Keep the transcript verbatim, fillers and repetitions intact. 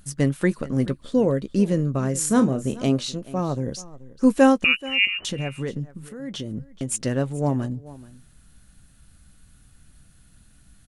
has been frequently deplored even by some of the ancient fathers, who felt that should have written virgin instead of woman.